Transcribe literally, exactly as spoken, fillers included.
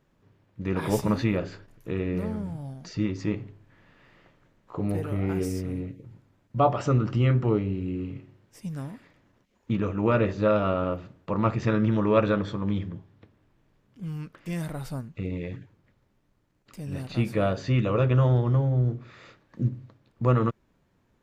de lo que ¿Ah, vos sí? conocías. Eh, No, sí, sí, como pero asu. que va pasando el tiempo y, Sí, ¿no? y los lugares ya, por más que sean el mismo lugar, ya no son lo mismo. Mm, tienes razón, Eh, las tienes razón. chicas, sí, la verdad que no, no, bueno, no.